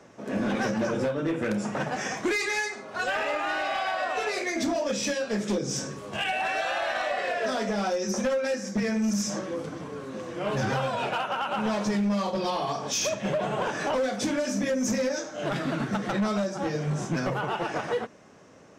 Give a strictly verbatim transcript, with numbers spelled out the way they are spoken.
And I can never tell the difference. Good evening! Good evening to all the shirtlifters. Hi guys, no lesbians. No. Not in Marble Arch. Oh, we have two lesbians here? You're not lesbians, no.